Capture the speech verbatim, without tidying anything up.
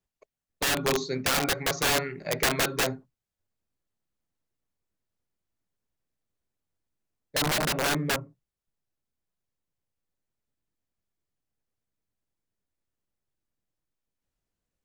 طيب بص، انت عندك مثلا كام مادة؟ كام مادة مهمة؟